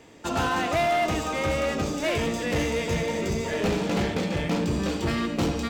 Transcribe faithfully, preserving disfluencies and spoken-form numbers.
My head is getting hazy.